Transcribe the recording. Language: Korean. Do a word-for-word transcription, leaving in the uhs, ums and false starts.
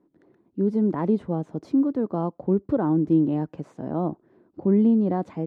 요즘 날이 좋아서 친구들과 골프 라운딩 예약했어요. 골린이라 잘